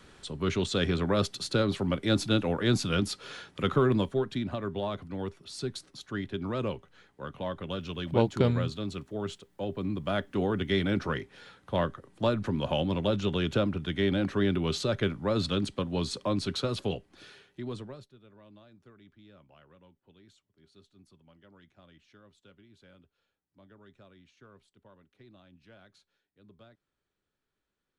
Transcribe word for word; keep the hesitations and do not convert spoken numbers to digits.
So officials say his arrest stems from an incident or incidents that occurred on the fourteen hundred block of North sixth Street in Red Oak, where Clark allegedly went Welcome. to a residence and forced open the back door to gain entry. Clark fled from the home and allegedly attempted to gain entry into a second residence, but was unsuccessful. He was arrested at around nine thirty p.m. by Red Oak Police with the assistance of the Montgomery County Sheriff's deputies and Montgomery County Sheriff's Department K nine Jacks in the back.